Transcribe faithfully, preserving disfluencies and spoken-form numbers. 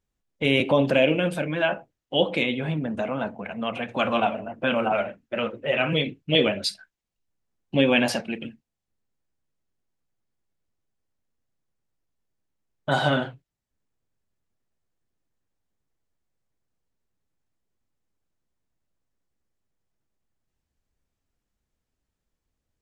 eh, contraer una enfermedad o que ellos inventaron la cura. No recuerdo la verdad, pero la verdad, pero era muy, muy buena, o sea, muy buena esa película. Ajá,